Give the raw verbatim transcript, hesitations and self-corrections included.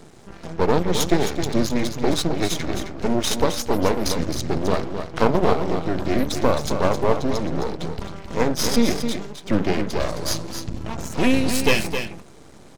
But understand Disney's close in history and respects the legacy that's been left. Come along and hear Dave's thoughts about Walt Disney World, and see it through Dave's eyes. Please stand.